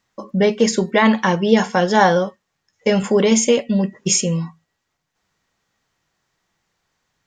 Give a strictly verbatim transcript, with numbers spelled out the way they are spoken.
ve que su plan había fallado, se enfurece muchísimo.